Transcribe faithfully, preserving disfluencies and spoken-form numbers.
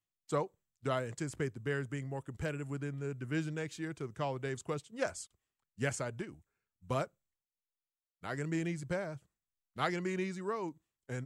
So do I anticipate the Bears being more competitive within the division next year, to the caller Dave's question? Yes. Yes, I do. But not going to be an easy path. Not going to be an easy road. And